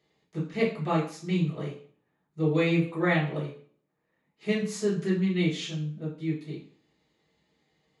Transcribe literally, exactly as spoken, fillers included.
The pick bites meanly, the wave grandly, hints a diminution of beauty.